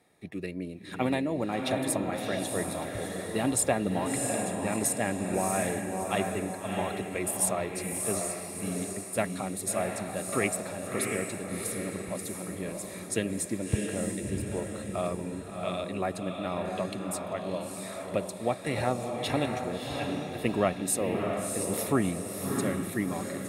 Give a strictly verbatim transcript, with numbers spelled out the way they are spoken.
Do they mean? I mean, I know when I chat to some of my friends, for example, they understand the marketplace. They understand why I think a market-based society is the exact kind of society that creates the kind of prosperity that we've seen over the past two hundred years. Certainly, Steven Pinker in his book, um, uh, Enlightenment Now, documents it quite well. But what they have challenged with, and I think rightly so, is the free, term free market.